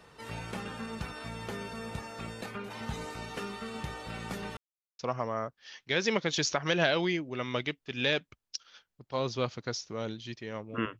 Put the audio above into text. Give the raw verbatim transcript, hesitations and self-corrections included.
صراحة ما جهازي ما كانش يستحملها قوي، ولما جبت اللاب كنت خلاص بقى فكست بقى الجي تي اي عموما. مم.